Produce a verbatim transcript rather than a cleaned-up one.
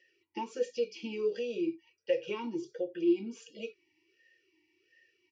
Das ist die Theorie. Der Kern des Problems liegt